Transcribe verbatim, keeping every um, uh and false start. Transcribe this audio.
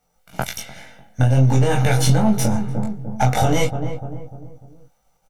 Madame Gaudin impertinente, apprenez.